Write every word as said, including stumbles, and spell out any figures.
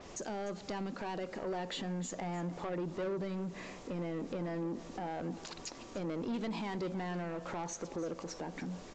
of democratic elections and party building in, a, in, an, um, in an even-handed manner across the political spectrum.